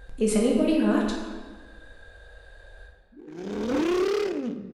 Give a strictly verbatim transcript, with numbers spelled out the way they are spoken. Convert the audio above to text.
Is anybody hurt?